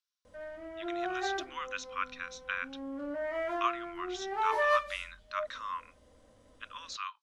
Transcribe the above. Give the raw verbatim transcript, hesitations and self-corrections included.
You can listen to more of this podcast at audiomorphs dot podbean dot com. And also,